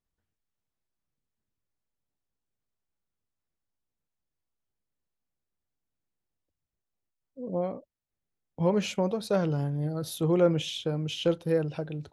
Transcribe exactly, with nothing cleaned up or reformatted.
و- هو مش موضوع سهل يعني، السهولة مش مش شرط هي الحاجة اللي